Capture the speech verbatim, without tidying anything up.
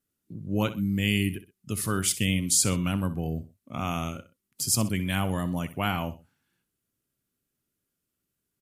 what made the first game so memorable uh, to something now where I'm like, wow,